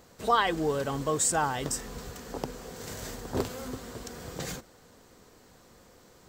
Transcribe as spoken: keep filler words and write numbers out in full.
plywood on both sides.